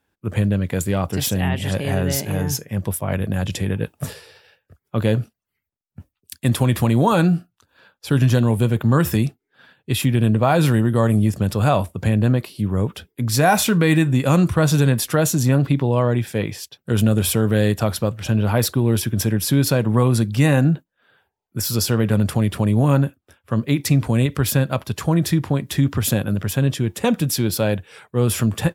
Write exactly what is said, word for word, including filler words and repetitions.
the pandemic, as the author's saying, has, it, yeah. has amplified it and agitated it. Okay. In twenty twenty-one, Surgeon General Vivek Murthy issued an advisory regarding youth mental health. The pandemic, he wrote, exacerbated the unprecedented stresses young people already faced. There's another survey, talks about the percentage of high schoolers who considered suicide rose again. This was a survey done in twenty twenty-one, from eighteen point eight percent up to twenty-two point two percent. And the percentage who attempted suicide rose from